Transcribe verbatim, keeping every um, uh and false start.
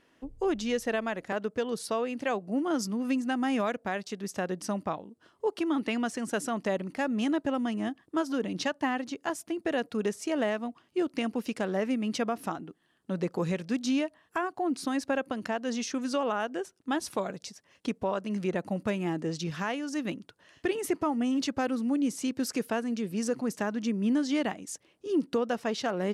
O dia será marcado pelo sol entre algumas nuvens na maior parte do estado de São Paulo, o que mantém uma sensação térmica amena pela manhã, mas durante a tarde as temperaturas se elevam e o tempo fica levemente abafado. No decorrer do dia, há condições para pancadas de chuva isoladas, mas fortes, que podem vir acompanhadas de raios e vento, principalmente para os municípios que fazem divisa com o estado de Minas Gerais e em toda a faixa leste